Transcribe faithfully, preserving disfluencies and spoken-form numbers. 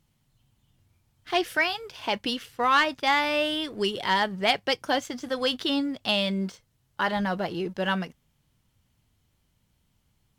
Hey friend, happy Friday. We are that bit closer to the weekend, and I don't know about you, but I'm